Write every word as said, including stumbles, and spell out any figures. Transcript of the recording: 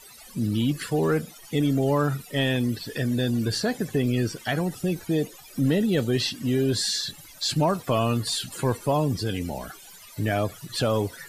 need for it anymore. And and then the second thing is, I don't think that many of us use smartphones for phones anymore. You know, so